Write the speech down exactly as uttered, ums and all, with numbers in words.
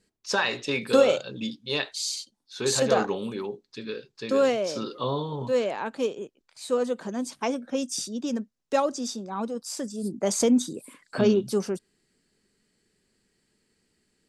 在这个里面，所以它叫溶流这个这个字哦。对，而可以说就可能还是可以起一定的标记性，然后就刺激你的身体，可以就是。嗯